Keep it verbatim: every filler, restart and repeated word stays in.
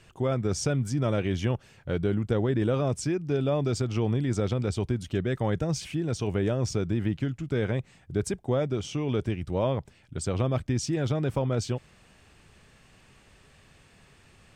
de samedi dans la région de l'Outaouais et des Laurentides. Lors de cette journée, les agents de la Sûreté du Québec ont intensifié la surveillance des véhicules tout-terrain de type quad sur le territoire. Le sergent Marc Tessier, agent d'information